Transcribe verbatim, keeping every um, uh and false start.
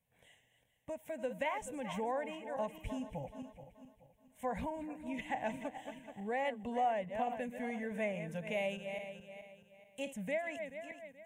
But for the vast majority of people for whom you have red blood pumping through your veins, okay, it's very